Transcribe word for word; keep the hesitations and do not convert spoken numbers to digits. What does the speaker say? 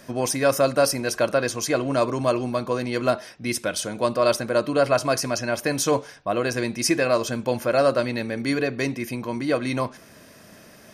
Nubosidad alta sin descartar, eso sí, alguna bruma, algún banco de niebla disperso. En cuanto a las temperaturas, las máximas en ascenso, valores de veintisiete grados en Ponferrada, también en Bembibre, veinticinco en Villablino.